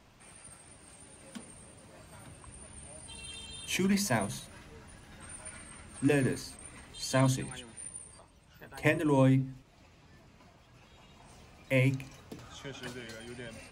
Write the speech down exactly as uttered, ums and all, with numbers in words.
chili sauce, lettuce, sausage, tenderloin, egg.